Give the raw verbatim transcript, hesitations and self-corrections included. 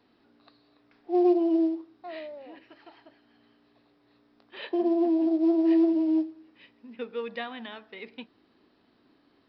Ooh. Ooh. No, go down and up, baby.